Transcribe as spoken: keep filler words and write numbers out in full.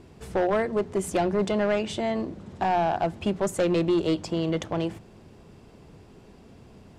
forward with this younger generation uh, of people, say maybe eighteen to twenty-four.